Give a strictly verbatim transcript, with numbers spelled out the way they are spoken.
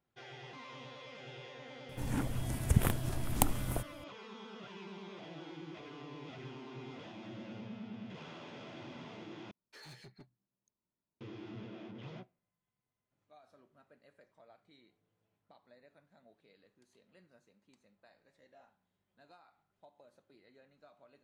ก็สรุปนะเป็นเอฟเฟกต์คอรัสที่ปรับอะไรได้ค่อนข้างโอเคเลยคือเสียงเล่นกับเสียงทีเสียงแตกก็ใช้ได้แล้วก็พอเปิดสปีดเยอะๆนี่ก็พอเล่น